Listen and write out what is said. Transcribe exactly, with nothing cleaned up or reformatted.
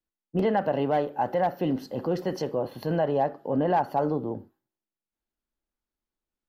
Miren Aperribai Atera Films ekoiztetxeko zuzendariak honela azaldu du.